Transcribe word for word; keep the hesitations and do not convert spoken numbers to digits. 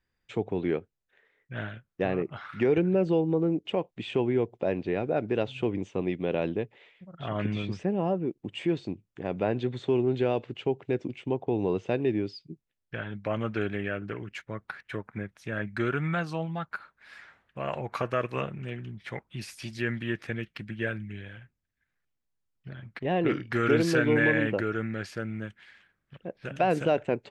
çok oluyor. Yani Yani a- görünmez olmanın çok bir şovu yok bence ya. Ben biraz şov insanıyım herhalde. Çünkü anladım. düşünsene abi, uçuyorsun. Ya bence bu sorunun cevabı çok net uçmak olmalı. Sen ne diyorsun? Yani bana da öyle geldi, uçmak çok net. Yani görünmez olmak va- o kadar da ne bileyim çok isteyeceğim bir yetenek gibi gelmiyor ya. Yani gö- Yani görünmez görünsen ne, olmanın da görünmesen ne. Sen, ben sen, zaten